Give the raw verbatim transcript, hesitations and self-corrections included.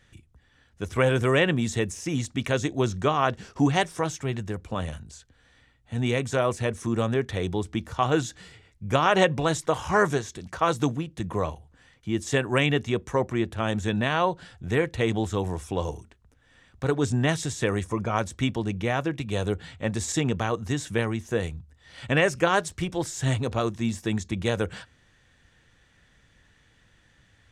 The threat of their enemies had ceased because it was God who had frustrated their plans. And the exiles had food on their tables because God had blessed the harvest and caused the wheat to grow. He had sent rain at the appropriate times, and now their tables overflowed. But it was necessary for God's people to gather together and to sing about this very thing. And as God's people sang about these things together,